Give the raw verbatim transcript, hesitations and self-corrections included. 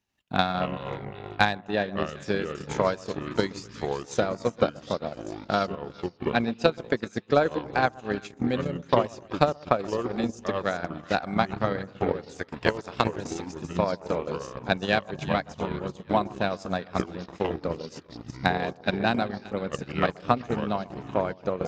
Um, and the aim is to, to try sort of boost sales of that product. Um, and in terms of figures, the global average minimum price per post on Instagram that a macro influencer could get was one hundred sixty-five dollars, and the average maximum was one thousand eight hundred four dollars. And a nano influencer could make one hundred ninety-five dollars